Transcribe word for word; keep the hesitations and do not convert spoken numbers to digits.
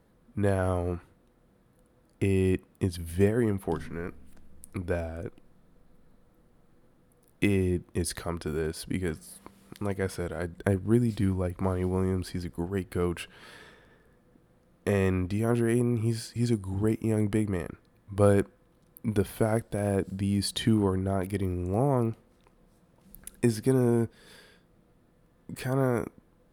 Now, it is very unfortunate that it has come to this because, like I said, I I really do like Monty Williams. He's a great coach. And DeAndre Ayton, he's he's a great young big man. But the fact that these two are not getting along is going to kind of